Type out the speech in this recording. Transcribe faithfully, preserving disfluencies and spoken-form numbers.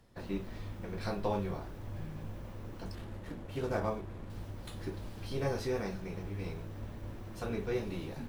ที่ยังเป็นขั้นต้นอยู่อ่ะพี่เข้าใจว่าคือพี่น่าจะเชื่อในสักนิดนะพี่เพลงสักนิดก็ยังดีอ่ะ